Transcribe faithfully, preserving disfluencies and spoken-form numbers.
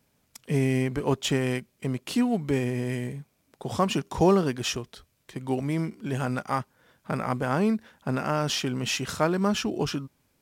בעוד שהם הכירו בכוחם של כל הרגשות כגורמים להנאה, הנאה בעין, הנאה של משיכה למשהו או של